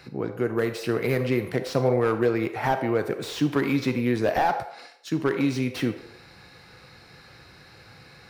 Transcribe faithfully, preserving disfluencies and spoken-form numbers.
with good rates through Angie and picked someone we were really happy with. It was super easy to use the app, super easy to